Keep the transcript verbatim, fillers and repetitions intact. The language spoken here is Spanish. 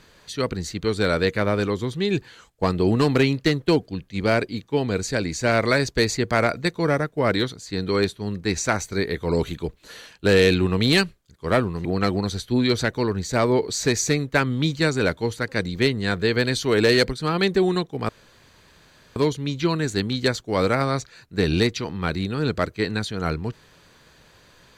A principios de la década de los dos mil, cuando un hombre intentó cultivar y comercializar la especie para decorar acuarios, siendo esto un desastre ecológico. La lunomía, el coral, según algunos estudios, ha colonizado sesenta millas de la costa caribeña de Venezuela y aproximadamente uno coma dos millones de millas cuadradas del lecho marino en el Parque Nacional Mochica.